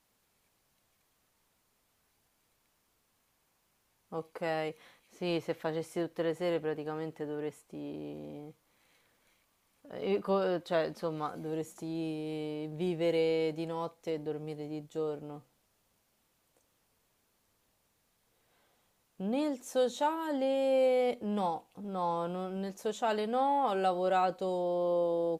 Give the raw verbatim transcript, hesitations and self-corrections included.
Ok, sì, se facessi tutte le sere praticamente dovresti, eh, co- cioè insomma dovresti vivere di notte e dormire di giorno. Nel sociale no, no, non- nel sociale no, ho lavorato